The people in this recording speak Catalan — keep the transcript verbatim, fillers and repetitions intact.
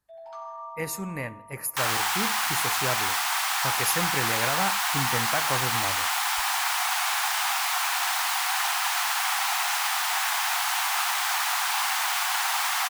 És un nen extravertit i sociable, al que sempre li agrada intentar coses noves.